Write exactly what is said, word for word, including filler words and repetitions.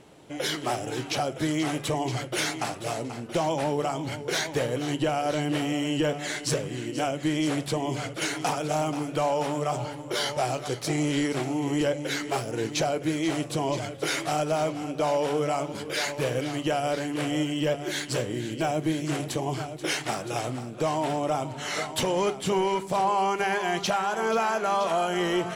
مرکبیتون علم دارم دلگرمی زینبیتون علم دارم وقتی روی مرکبیتون علم دارم دلگرمی زینبیتون علم دارم تو طوفان کربلایی